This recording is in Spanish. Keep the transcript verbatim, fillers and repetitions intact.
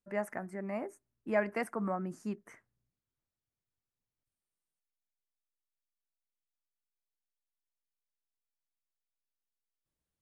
propias canciones y ahorita es como mi hit.